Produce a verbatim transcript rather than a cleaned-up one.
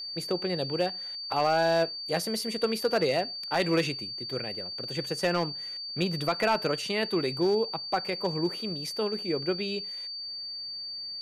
místo úplně nebude, ale já si myslím, že to místo tady je a je důležitý ty turné dělat, protože přece jenom mít dvakrát ročně tu ligu a pak jako hluchý místo, hluchý období,